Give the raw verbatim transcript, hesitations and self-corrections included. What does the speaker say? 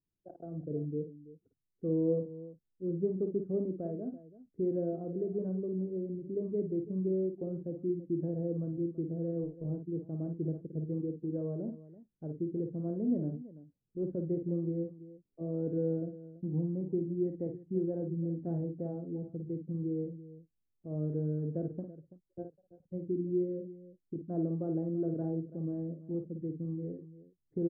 क्या काम करेंगे। तो उस दिन तो कुछ हो नहीं पाएगा। फिर अगले दिन हम लोग नि- निकलेंगे, देखेंगे कौन सा चीज़ किधर है, मंदिर किधर है, वहाँ के लिए सामान किधर से खरीदेंगे, पूजा वाला आरती के लिए सामान लेंगे ना, वो सब देख लेंगे। और घूमने के लिए टैक्सी वगैरह भी मिलता है क्या, वो सब देखेंगे। और दर्शन दर्शन करने के लिए कितना लंबा लाइन लग रहा है इस समय, वो सब देखेंगे।